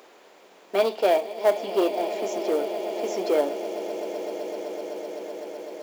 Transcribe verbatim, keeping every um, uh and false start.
Manicare, Cartigain and Physiogel. Physiogel.